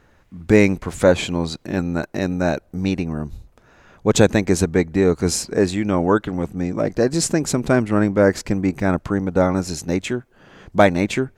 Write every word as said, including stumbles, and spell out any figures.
being professionals in the in that meeting room, which I think is a big deal because, as you know, working with me, like I just think sometimes running backs can be kind of prima donnas as nature, by nature.